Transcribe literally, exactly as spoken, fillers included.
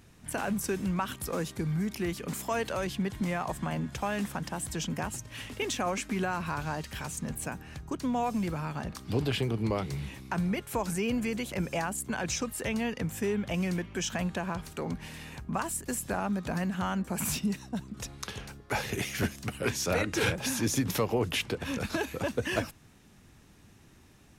Kerze anzünden, macht's euch gemütlich und freut euch mit mir auf meinen tollen, fantastischen Gast, den Schauspieler Harald Krasnitzer. Guten Morgen, lieber Harald. Wunderschönen guten Morgen. Am Mittwoch sehen wir dich im ersten als Schutzengel im Film Engel mit beschränkter Haftung. Was ist da mit deinen Haaren passiert? Ich würde mal sagen, Bitte. Sie sind verrutscht.